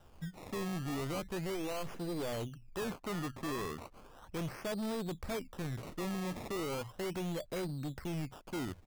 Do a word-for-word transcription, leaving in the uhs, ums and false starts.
Soon the irreparable loss of the log burst into tears, when suddenly the pike came swimming ashore holding the egg between its teeth.